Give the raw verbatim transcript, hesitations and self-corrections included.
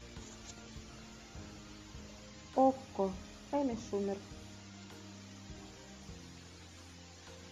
окко эмми шумер.